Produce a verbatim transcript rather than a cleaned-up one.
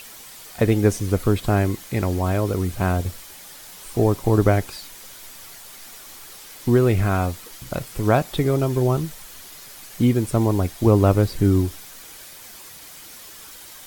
I think this is the first time in a while that we've had four quarterbacks really have a threat to go number one. Even someone like Will Levis, who